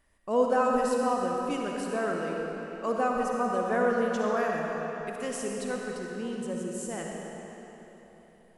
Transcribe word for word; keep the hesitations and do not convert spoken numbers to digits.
O thou his father, Felix, verily, O thou his mother, verily, Joanna, if this interpreted means as is said.